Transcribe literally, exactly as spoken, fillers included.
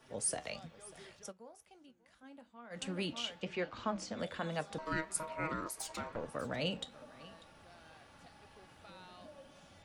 setting. So goals can be kind of hard to reach if you're constantly coming up to over, right?